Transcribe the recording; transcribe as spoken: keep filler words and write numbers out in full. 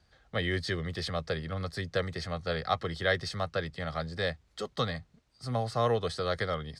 まあ、YouTube 見てしまったり、いろんな Twitter 見てしまったり、アプリ開いてしまったりっていうような感じで、ちょっとねスマホ触ろうとしただけなのに